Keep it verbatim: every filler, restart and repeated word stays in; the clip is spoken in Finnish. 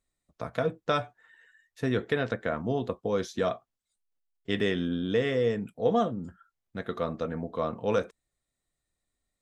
kannattaa käyttää. Se ei ole keneltäkään muulta pois, ja edelleen oman näkökantani mukaan olet